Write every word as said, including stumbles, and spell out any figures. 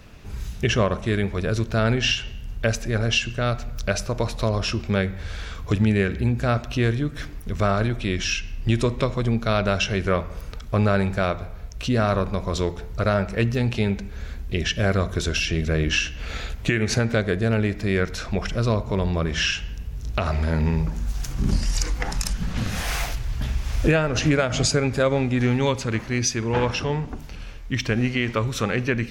És arra kérünk, hogy ezután is ezt élhessük át, ezt tapasztalhassuk meg, hogy minél inkább kérjük, várjuk és nyitottak vagyunk áldásaidra, annál inkább kiáradnak azok ránk egyenként, és erre a közösségre is. Kérünk szent lelked jelenlétéért most ez alkalommal is. Amen. János írása szerinti evangélium nyolcadik részéből olvasom Isten igét, a huszonegyedik